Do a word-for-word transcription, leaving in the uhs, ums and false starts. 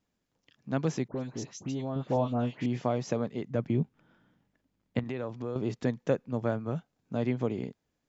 Number sequence is T one four nine three five seven eight W and date of birth is twenty third November nineteen forty eight.